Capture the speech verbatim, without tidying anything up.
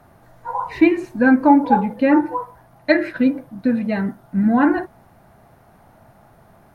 Fils d'un comte du Kent, Ælfric devient moine.